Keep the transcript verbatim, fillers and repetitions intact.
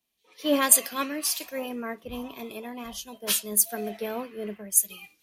He has a Commerce degree in Marketing and International Business from McGill University.